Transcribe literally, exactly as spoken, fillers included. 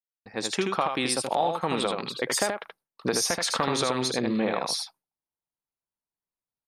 has two copies of all chromosomes except the sex chromosomes in males.